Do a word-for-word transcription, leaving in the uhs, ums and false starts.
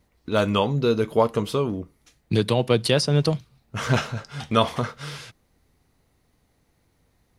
la norme de, de croître comme ça ou? De ton podcast, admettons? Non.